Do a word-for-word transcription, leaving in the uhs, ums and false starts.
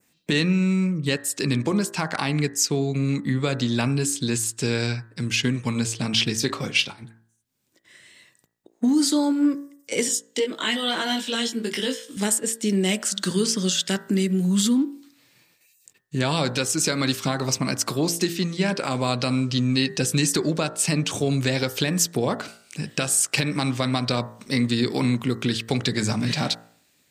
bin jetzt in den Bundestag eingezogen über die Landesliste im schönen Bundesland Schleswig-Holstein. Husum ist dem einen oder anderen vielleicht ein Begriff. Was ist die nächstgrößere Stadt neben Husum? Ja, das ist ja immer die Frage, was man als groß definiert, aber dann die, das nächste Oberzentrum wäre Flensburg. Das kennt man, weil man da irgendwie unglücklich Punkte gesammelt hat.